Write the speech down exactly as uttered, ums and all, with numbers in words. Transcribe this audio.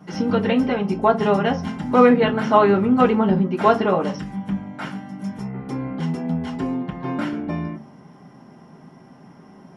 cinco treinta, veinticuatro horas. Jueves, viernes, sábado y domingo abrimos las veinticuatro horas.